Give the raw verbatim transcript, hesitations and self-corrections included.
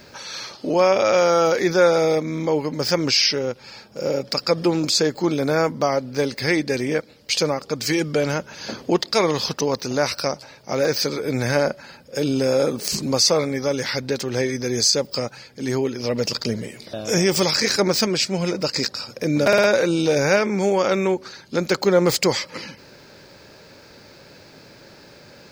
وإذا ما ثمش تقدم سيكون لنا بعد ذلك هيدرية باش تنعقد في إبانها وتقرر الخطوات اللاحقة على إثر إنهاء المسار النضالي حدته الهيئة الإدارية السابقة اللي هو الإضرابات الإقليمية. هي في الحقيقة ما ثمش مهلة دقيقة، إن الهام هو أنه لن تكون مفتوحة.